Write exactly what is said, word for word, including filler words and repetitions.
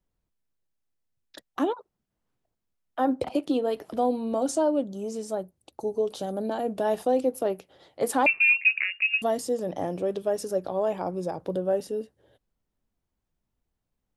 I don't, I'm picky. Like the most I would use is like Google Gemini, but I feel like it's like it's high devices and Android devices. Like all I have is Apple devices.